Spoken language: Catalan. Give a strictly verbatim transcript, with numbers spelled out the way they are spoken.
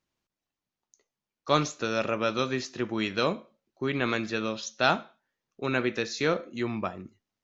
Consta de rebedor-distribuïdor, cuina-menjador-estar, una habitació i un bany.